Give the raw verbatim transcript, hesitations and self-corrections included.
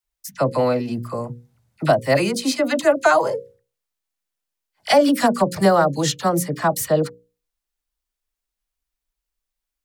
z tobą, Eliko. Baterie ci się wyczerpały? Elika kopnęła błyszczący kapsel w